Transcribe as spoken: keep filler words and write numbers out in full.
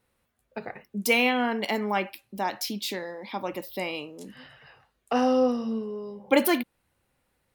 Okay. Dan and, like, that teacher have, like, a thing. Oh. But it's, like,